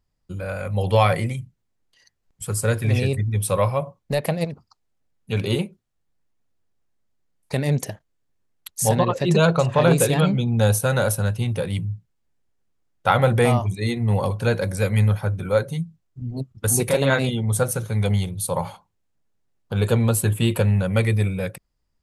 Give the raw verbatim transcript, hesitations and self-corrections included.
الموضوع عائلي. المسلسلات اللي جميل. شدتني بصراحة. ده كان امتى؟ الايه؟ كان امتى؟ السنة موضوع اللي عائلي ده فاتت، كان طالع حديث تقريبا يعني؟ من سنة سنتين تقريبا. اتعمل باين اه. جزئين او ثلاث اجزاء منه لحد دلوقتي. بس كان بيتكلم عن ايه؟ يعني مسلسل كان جميل بصراحة. اللي كان ممثل فيه كان ماجد